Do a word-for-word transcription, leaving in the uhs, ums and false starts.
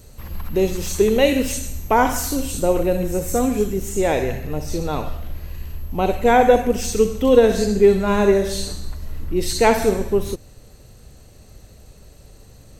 Desde os primeiros passos da organização judiciária nacional, marcada por estruturas embrionárias e escassos recursos,